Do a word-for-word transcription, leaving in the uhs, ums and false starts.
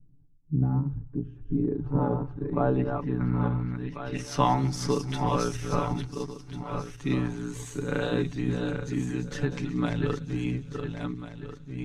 nachgespielt habe, weil ich den, die Songs so toll fand. Dieses, äh, diese, diese Titelmelodie.